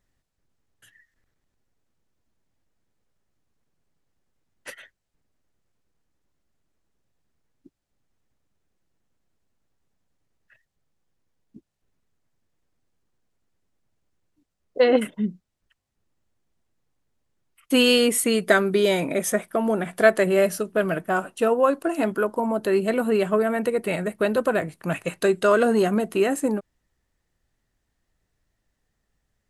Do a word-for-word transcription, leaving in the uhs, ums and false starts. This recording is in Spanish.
Eh, Sí, sí, también. Esa es como una estrategia de supermercados. Yo voy, por ejemplo, como te dije, los días obviamente que tienen descuento, pero no es que estoy todos los días metida, sino